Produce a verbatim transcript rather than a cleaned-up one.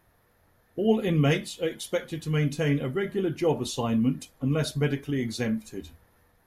All inmates are expected to maintain a regular job assignment unless medically exempted.